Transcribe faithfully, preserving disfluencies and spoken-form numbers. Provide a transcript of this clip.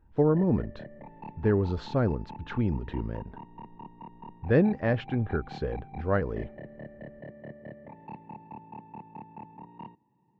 For a moment, there was a silence between the two men. Then Ashton-Kirk said, dryly,